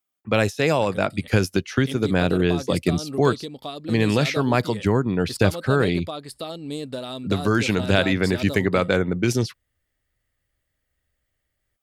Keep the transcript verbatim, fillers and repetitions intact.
But I say all of that because the truth of the matter is, like in sports, I mean, unless you're Michael Jordan or Steph Curry, the version of that, even if you think about that in the business